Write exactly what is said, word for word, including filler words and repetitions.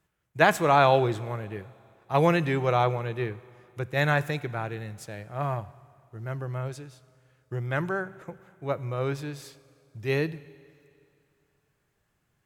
That's what I always want to do. I want to do what I want to do. But then I think about it and say, oh, remember Moses? Remember what Moses did?